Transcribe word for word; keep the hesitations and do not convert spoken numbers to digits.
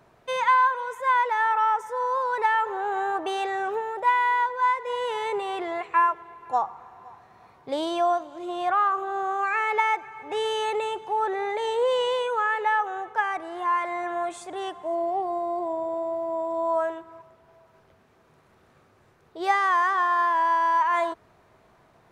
أرسل رسوله بالهدى ودين الحق ليظهره على الدين كله ولو كره المشركون. يا